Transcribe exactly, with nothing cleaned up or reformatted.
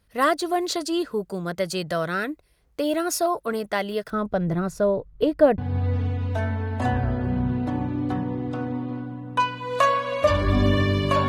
राजवंश जी हुकूमत जे दौरानि, तेरहां सौ उणेतालीह खां पंद्रहां सौ एकहठि